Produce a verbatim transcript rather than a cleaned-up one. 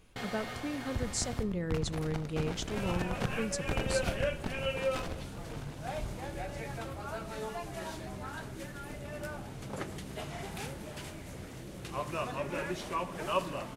About three hundred secondaries were engaged along with the principals. Abla, abla, nicht rauchen, abla.